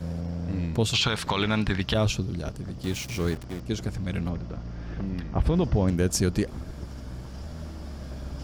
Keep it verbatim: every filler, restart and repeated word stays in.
Mm. Πόσο σε ευκολύνανε τη δικιά σου δουλειά, τη δική σου ζωή, τη δική σου καθημερινότητα. Mm. Αυτό είναι το point, έτσι, ότι